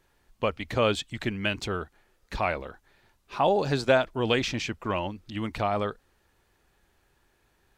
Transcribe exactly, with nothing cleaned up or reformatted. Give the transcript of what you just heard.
but because you can mentor Kyler. How has that relationship grown, you and Kyler?